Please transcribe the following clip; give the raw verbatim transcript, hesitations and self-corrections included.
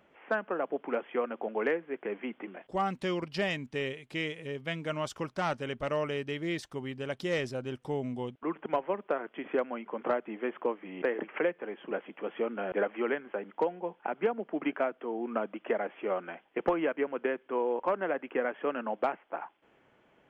sempre la popolazione congolese che è vittima. Quanto è urgente che eh, vengano ascoltate le parole dei vescovi della Chiesa del Congo. L'ultima volta ci siamo incontrati i vescovi per riflettere sulla situazione della violenza in Congo. Abbiamo pubblicato una dichiarazione e poi abbiamo detto che con la dichiarazione non basta.